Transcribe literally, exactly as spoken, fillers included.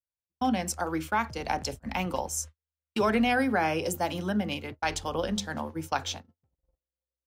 Components are refracted at different angles. The ordinary ray is then eliminated by total internal reflection.